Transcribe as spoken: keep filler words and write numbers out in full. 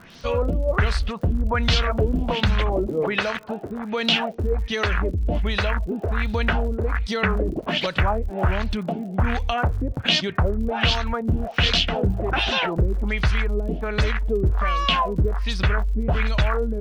Just to see when you're boom boom roll. We love to see when you shake your hip. We love to see when you lick your lip. But why I want to give you a tip? You turn me on when you shake your hip. You make me feel like a little child who gets his breastfeeding all the